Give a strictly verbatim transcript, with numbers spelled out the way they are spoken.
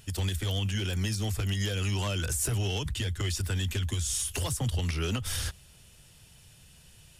est en effet rendu à la maison familiale rurale Savoie Europe qui accueille cette année quelques trois cent trente jeunes.